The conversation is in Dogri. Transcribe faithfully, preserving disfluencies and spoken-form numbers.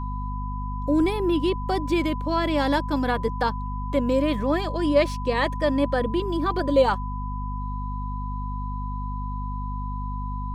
उ'नें मिगी भज्जे दे फुहारे आह्‌ला कमरा दित्ता ते मेरे रोहें होइयै शकैत करने पर बी निं हा बदलेआ।